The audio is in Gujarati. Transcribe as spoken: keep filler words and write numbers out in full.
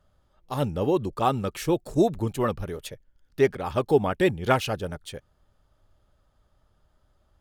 આ નવો દુકાન નકશો ખૂબ ગૂંચવણભર્યો છે. તે ગ્રાહકો માટે નિરાશાજનક છે.